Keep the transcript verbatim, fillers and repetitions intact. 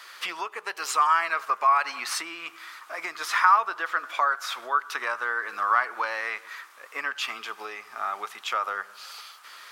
If you look at the design of the body, you see, again, just how the different parts work together in the right way, interchangeably uh, with each other.